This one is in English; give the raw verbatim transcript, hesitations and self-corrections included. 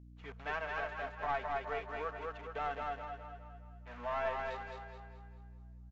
You've manifested by great work that you've done in lives